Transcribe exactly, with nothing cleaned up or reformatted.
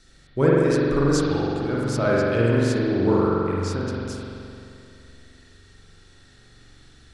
When is it permissible to emphasize every single word in a sentence?